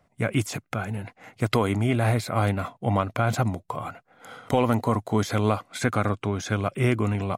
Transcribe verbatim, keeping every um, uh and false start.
ja itsepäinen ja toimii lähes aina oman päänsä mukaan. Polvenkorkuisella, sekarotuisella Egonilla